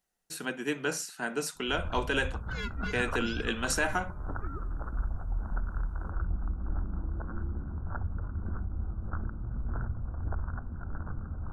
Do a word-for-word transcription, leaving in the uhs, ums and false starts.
في مادتين بس في هندسة كلها أو ثلاثة. كانت ال- المساحة.